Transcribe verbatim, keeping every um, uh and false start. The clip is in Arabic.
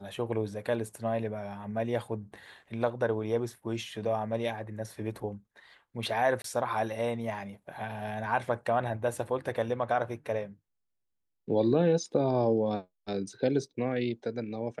على شغله والذكاء الاصطناعي اللي بقى عمال ياخد الأخضر واليابس في وشه ده، وعمال يقعد الناس في بيتهم. مش عارف الصراحة، قلقان يعني. أنا عارفك كمان هندسة، فقلت أكلمك أعرف إيه الكلام. والله يا اسطى، هو الذكاء الاصطناعي ابتدى ان هو